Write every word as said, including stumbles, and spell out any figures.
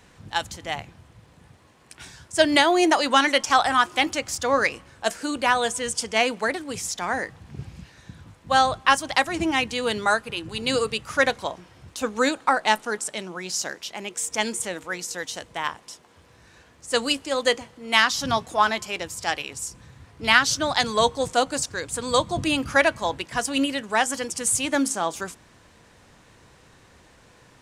of today. So knowing that we wanted to tell an authentic story of who Dallas is today, where did we start? Well, as with everything I do in marketing, we knew it would be critical to root our efforts in research, and extensive research at that. So we fielded national quantitative studies, national and local focus groups, and local being critical because we needed residents to see themselves